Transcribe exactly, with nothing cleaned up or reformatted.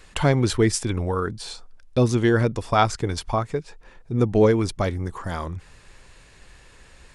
Time was wasted in words. Elzevir had the flask in his pocket, and the boy was biting the crown.